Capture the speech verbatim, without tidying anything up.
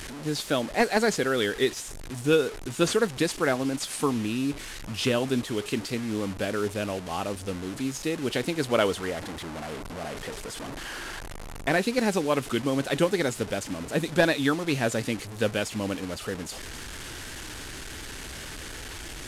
this film, as, as I said earlier, it's the the sort of disparate elements for me gelled into a continuum better than a lot of the movies did, which I think is what I was reacting to when I when I picked this one. And I think it has a lot of good moments. I don't think it has the best moments. I think, Bennett, your movie has, I think, the best moment in Wes Craven's